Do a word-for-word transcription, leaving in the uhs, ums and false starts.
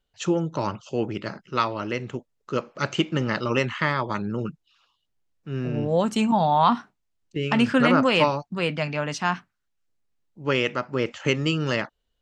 ช่วงก่อนโควิดอะเราอะเล่นทุกเกือบอาทิตย์หนึ่งอะเราเล่นห้าวันนู่นอืโอ้มจริงเหรอจริงอันนี้คือเล่นเวทแล้วแบบพอเวทอย่างเดียวเลยใช่ปะเวทแบบเวทเทรนนิ่งเลยอะ